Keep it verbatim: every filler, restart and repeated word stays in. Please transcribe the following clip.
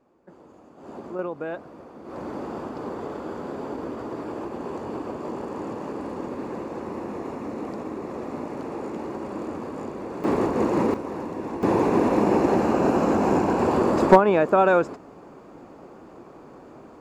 a little bit. It's funny, I thought I was